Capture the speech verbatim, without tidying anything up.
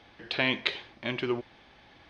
tank into the